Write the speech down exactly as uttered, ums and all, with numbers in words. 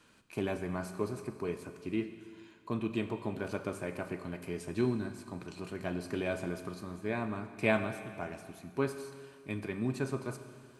que las demás cosas que puedes adquirir. Con tu tiempo compras la taza de café con la que desayunas, compras los regalos que le das a las personas que, ama, que amas y pagas tus impuestos, entre muchas otras